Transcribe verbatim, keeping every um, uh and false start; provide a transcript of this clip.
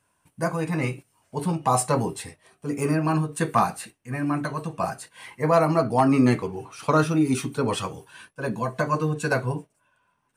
দেখো এখানে প্রথম পাঁচটা বলছে, তাহলে এন এর মান হচ্ছে পাঁচ, এন এর মানটা কত পাঁচ। এবার আমরা গড় নির্ণয় করব, সরাসরি এই সূত্রে বসাবো। তাহলে গড়টা কত হচ্ছে দেখো